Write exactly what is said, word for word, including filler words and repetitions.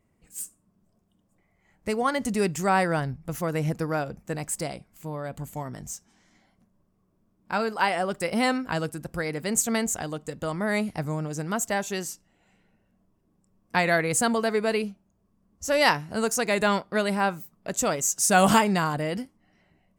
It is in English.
They wanted to do a dry run before they hit the road the next day for a performance. I would. I, I looked at him. I looked at the parade of instruments. I looked at Bill Murray. Everyone was in mustaches. I'd already assembled everybody. So yeah, it looks like I don't really have a choice. So I nodded.